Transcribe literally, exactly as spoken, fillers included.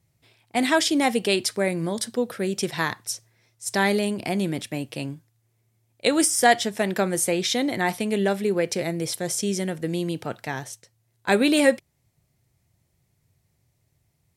and how she navigates wearing multiple creative hats, styling and image making. It was such a fun conversation, and I think a lovely way to end this first season of the Mimi podcast. I really hope